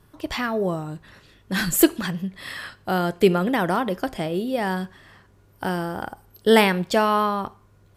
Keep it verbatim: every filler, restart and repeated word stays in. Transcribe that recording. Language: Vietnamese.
cái power, sức mạnh uh, tiềm ẩn nào đó để có thể uh, uh, làm cho